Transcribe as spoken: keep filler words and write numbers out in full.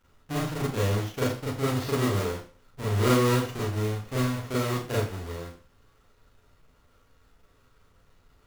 Uncle Dan was dressed in a silhouette, and railroads were being flung everywhere.